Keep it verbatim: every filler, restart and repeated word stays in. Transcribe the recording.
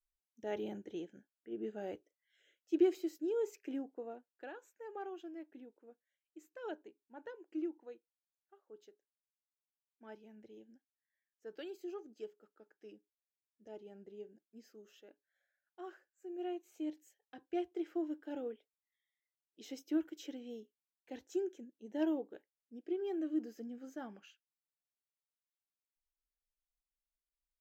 Дарья Андреевна перебивает. Тебе все снилось, Клюква, красная мороженая клюква. И стала ты, мадам Клюквой. Хохочет. Марья Андреевна. Зато не сижу в девках, как ты. Дарья Андреевна, не слушая. Ах, замирает сердце, опять трефовый король. И шестерка червей, Картинкин и дорога. Непременно выйду за него замуж.